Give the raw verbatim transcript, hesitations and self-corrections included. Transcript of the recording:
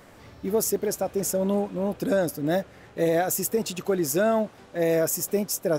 e você prestar atenção no, no trânsito, né? É, assistente de colisão, é, assistente